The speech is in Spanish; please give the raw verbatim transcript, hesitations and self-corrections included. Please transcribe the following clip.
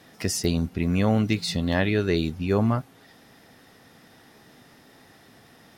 que se imprimió un diccionario de idioma